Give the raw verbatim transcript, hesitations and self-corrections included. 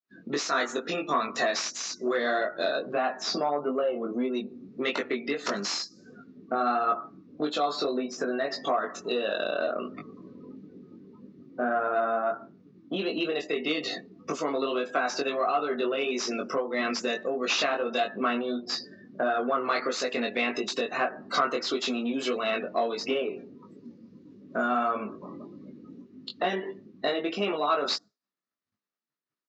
besides the ping pong tests where uh, that small delay would really make a big difference, uh, which also leads to the next part. Uh, uh, even even if they did perform a little bit faster, there were other delays in the programs that overshadowed that minute uh, one microsecond advantage that ha- context switching in userland always gave. Um, and and it became a lot of